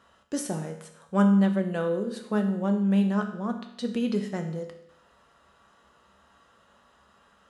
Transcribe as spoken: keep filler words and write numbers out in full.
Besides, one never knows when one may not want to be defended.